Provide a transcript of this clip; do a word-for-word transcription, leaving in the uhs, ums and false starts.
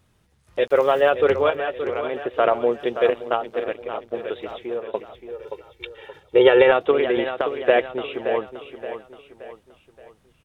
E per un allenatore come me sicuramente sarà molto interessante, perché appunto si sfidano degli allenatori, degli staff tecnici molto